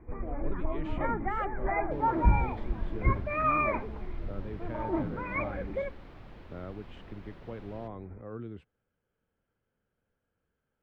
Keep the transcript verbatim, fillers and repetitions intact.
One of the issues uh, they've had at times, uh, which can get quite long. Earlier this